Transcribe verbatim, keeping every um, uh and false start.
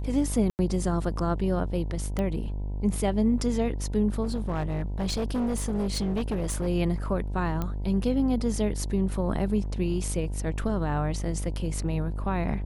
To this end, we dissolve a globule of Apis thirty in seven dessert spoonfuls of water by shaking the solution vigorously in a quart vial and giving a dessert spoonful every three, six, or twelve hours as the case may require.